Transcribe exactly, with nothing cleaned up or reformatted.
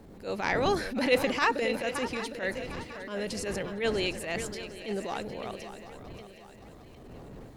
go viral, but if it happens, that's a huge perk um, that just doesn't really exist in the blogging world.